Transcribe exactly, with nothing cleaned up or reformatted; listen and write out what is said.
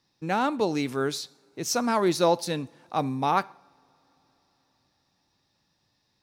non-believers, it somehow results in a mock